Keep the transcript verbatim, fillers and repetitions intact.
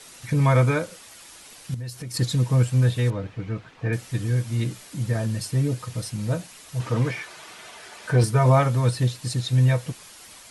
Şu numarada meslek seçimi konusunda şey var. Çocuk tereddüt ediyor. Bir ideal mesleği yok kafasında. Oturmuş. Kızda vardı, o seçti, seçimini yaptık.